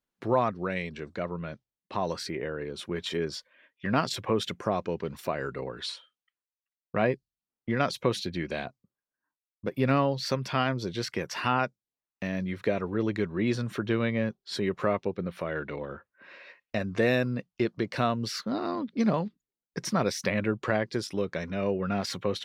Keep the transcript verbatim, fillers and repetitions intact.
broad range of government policy areas, which is you're not supposed to prop open fire doors, right? You're not supposed to do that. But, you know, sometimes it just gets hot and you've got a really good reason for doing it, so you prop open the fire door. And then it becomes, oh, you know, it's not a standard practice. Look, I know we're not supposed